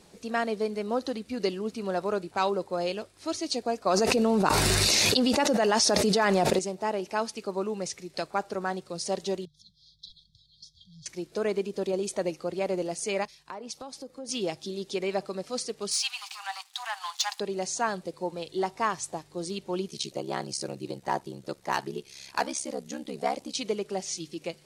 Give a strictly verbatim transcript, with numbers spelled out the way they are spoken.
settimane vende molto di più dell'ultimo lavoro di Paulo Coelho, forse c'è qualcosa che non va. Invitato dall'Asso Artigiani a presentare il caustico volume scritto a quattro mani con Sergio Rizzi, scrittore ed editorialista del Corriere della Sera, ha risposto così a chi gli chiedeva come fosse possibile che una lettura non certo rilassante come La casta, così i politici italiani sono diventati intoccabili, avesse raggiunto i vertici delle classifiche.